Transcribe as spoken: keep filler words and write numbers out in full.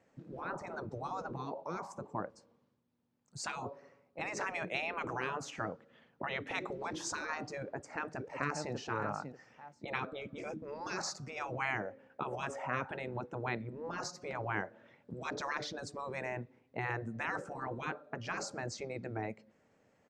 wanting to blow the ball off the court. So anytime you aim a ground stroke, or you pick which side to attempt a passing shot on, you know, you, you must be aware of what's happening with the wind. You must be aware what direction it's moving in, and therefore what adjustments you need to make